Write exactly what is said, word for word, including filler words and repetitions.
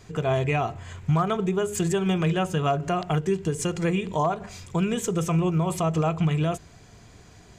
कराया गया। मानव दिवस सृजन में महिला सहभागिता अड़तीस प्रतिशत रही और उन्नीस दशमलव नौ सात लाख महिला